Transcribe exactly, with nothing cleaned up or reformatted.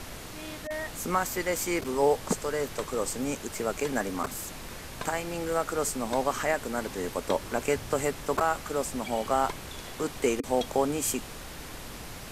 スマッシュレシーブをストレートクロスに打ち分けになります。タイミングがクロスの方が速くなるということ、ラケットヘッドがクロスの方が打っている方向にしっ